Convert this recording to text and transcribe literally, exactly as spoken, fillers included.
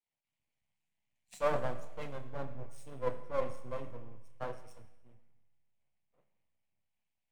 Servants came and went with silver trays laden with spices and food.